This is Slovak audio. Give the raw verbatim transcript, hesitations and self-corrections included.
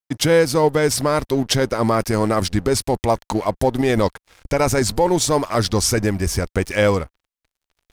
ČSOB Smart účet a máte ho navždy bez poplatku a podmienok. Teraz aj s bonusom až do sedemdesiatpäť eur.